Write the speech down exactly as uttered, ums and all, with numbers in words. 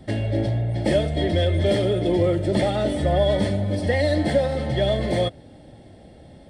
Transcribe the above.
Just remember the words of my song. Stand up, young one.